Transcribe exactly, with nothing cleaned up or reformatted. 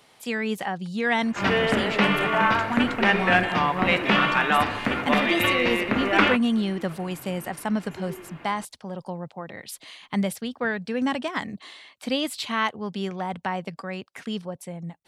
series of year-end conversations about twenty twenty-one and world politics. And for this series, we've been bringing you the voices of some of the Post's best political reporters. And this week, we're doing that again. Today's chat will be led by the great Cleve Wootson,